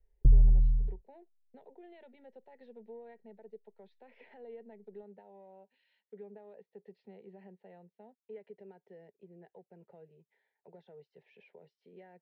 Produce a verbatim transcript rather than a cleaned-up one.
Kupujemy na sieci druku. No ogólnie robimy to tak, żeby było jak najbardziej po kosztach, ale jednak wyglądało, wyglądało estetycznie i zachęcająco. I jakie tematy inne Open Calli ogłaszałyście w przyszłości? Jak